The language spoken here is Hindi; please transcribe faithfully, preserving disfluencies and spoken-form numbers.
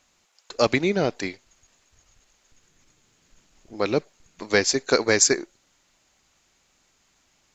तो अभी नहीं नहाती? मतलब वैसे क, वैसे